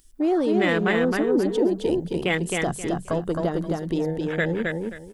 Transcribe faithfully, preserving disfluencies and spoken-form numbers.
Really, ma'am, I was only joking, began Stuffy, gulping down his beer.